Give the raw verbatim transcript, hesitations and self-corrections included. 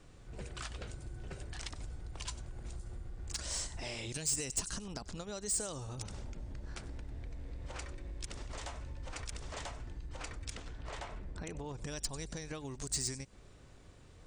에이, 이런 시대에 착한 놈 나쁜 놈이 어딨어. 아니 뭐 내가 정의편이라고 울부짖으니